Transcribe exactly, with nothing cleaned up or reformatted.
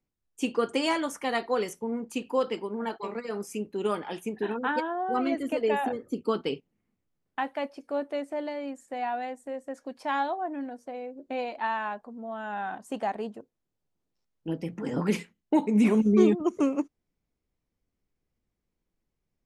Chicotea los caracoles con un chicote, con una Sí. correa, un cinturón. Al cinturón que Ay, es antiguamente que se le acá, decía chicote. acá chicote se le dice a veces, he escuchado, bueno, no sé, eh, a, como a cigarrillo. No te puedo creer. Ay, Dios mío.